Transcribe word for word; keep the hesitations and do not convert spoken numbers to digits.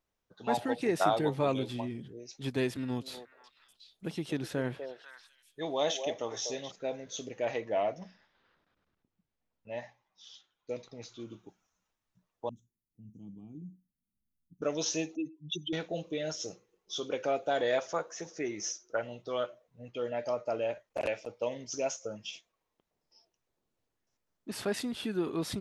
Vou tomar Mas um por que pouco esse d'água, intervalo comer alguma de, coisa. de dez minutos? Pra que que ele serve? Eu acho que é para você não ficar muito sobrecarregado, né? Tanto com estudo quanto com trabalho. Para você ter um tipo de recompensa sobre aquela tarefa que você fez, para não, tor não tornar aquela tarefa tão desgastante. Isso faz sentido. Eu